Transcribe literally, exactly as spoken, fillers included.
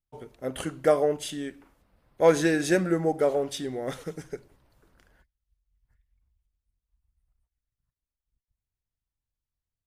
Un truc garanti. Oh, j'ai- j'aime le mot garanti, moi.